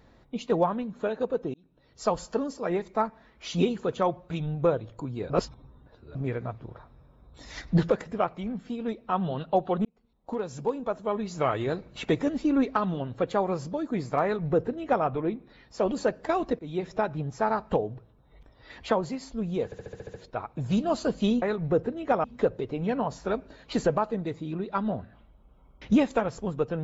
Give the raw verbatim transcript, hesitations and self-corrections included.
niște oameni fără căpătâi s-au strâns la Iefta și ei făceau plimbări cu el. Mire natura. După câteva timp, fiii lui Amon au pornit cu război împotriva lui Israel și pe când fiii lui Amon făceau război cu Israel, bătrânii Galadului s-au dus să caute pe Iefta din țara Tob și au zis lui Iefta, vino să fii el bătrânii Galadului căpetenia noastră și să batem pe fiii lui Amon. Iefta a răspuns bătrânii